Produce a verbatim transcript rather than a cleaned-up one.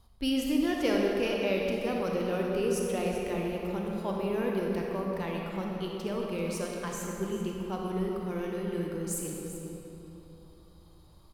পিছদিনা তেওঁলোকে এৰ্টিগা মডেলৰ টেষ্ট ড্ৰাইভ গাড়ী এখন সমীৰৰ দেউতাকক গাড়ীখন এতিয়াও গেৰেজত আছে বুলি দেখুৱাবলৈ ঘৰলৈ লৈ গৈছিল।